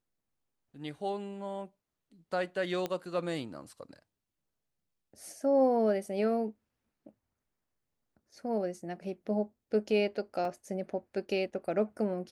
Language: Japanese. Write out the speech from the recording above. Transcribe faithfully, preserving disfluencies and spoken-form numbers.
日本の大体洋楽がメインなんですかね。そうですね。よ、そうですね。なんかヒップホップ系とか、普通にポップ系とか、ロックも